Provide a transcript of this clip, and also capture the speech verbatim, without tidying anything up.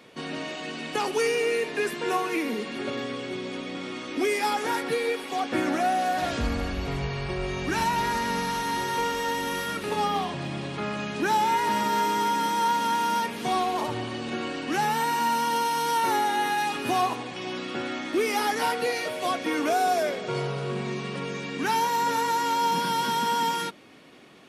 The wind is blowing. We are ready for the rain. Rain fall. Rain fall. Rain fall. We are ready for the rain.